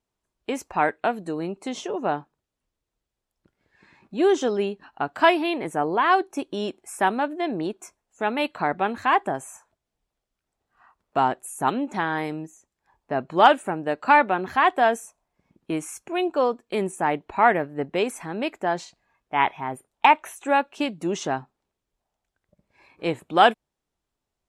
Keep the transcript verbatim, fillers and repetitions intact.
is part of doing teshuvah. Usually, a kohen is allowed to eat some of the meat from a karban chatas. But sometimes, the blood from the karban chatas is sprinkled inside part of the Beis Hamikdash that has extra Kiddusha. If blood